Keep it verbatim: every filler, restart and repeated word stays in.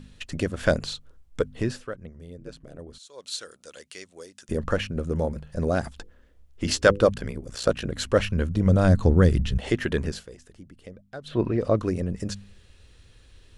to give offense, but his threatening me in this manner was so absurd that I gave way to the impression of the moment and laughed. He stepped up to me with such an expression of demoniacal rage and hatred in his face that he became absolutely ugly in an instant.